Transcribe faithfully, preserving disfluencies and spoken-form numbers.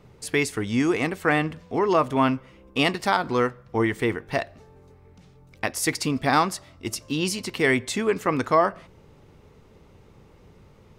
Space for you and a friend or loved one and a toddler or your favorite pet. At sixteen pounds, it's easy to carry to and from the car